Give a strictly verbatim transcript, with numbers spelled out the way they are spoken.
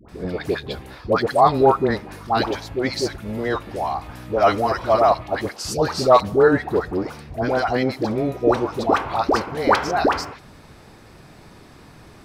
in the kitchen. Like if I'm working on just basic mirepoix that I want to cut up, I can slice it up very quickly, and then I need to move over to my pots and pans next.